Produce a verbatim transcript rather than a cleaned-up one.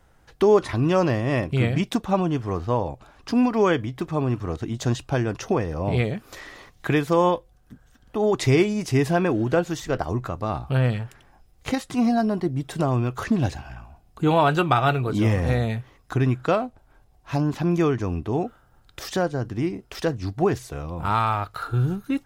또 작년에 그 예. 미투 파문이 불어서 충무로에 미투 파문이 불어서 이천십팔 년 초에요. 예. 그래서 또 제이, 제삼의 오달수 씨가 나올까 봐 예. 캐스팅 해놨는데 미투 나오면 큰일 나잖아요. 그 영화 완전 망하는 거죠. 예. 예. 그러니까 한 삼 개월 정도 투자자들이 투자 유보했어요. 아, 그게